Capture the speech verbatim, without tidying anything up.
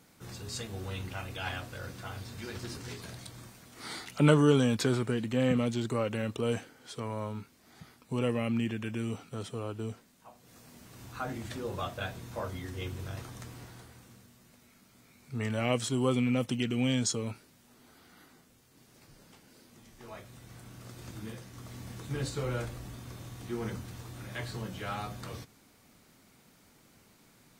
It's a single wing kind of guy out there at times. Did you anticipate that? I never really anticipate the game. I just go out there and play. So um, whatever I'm needed to do, that's what I do. How do you feel about that part of your game tonight? I mean, it obviously wasn't enough to get the win, so. Did you feel like Minnesota doing an excellent job of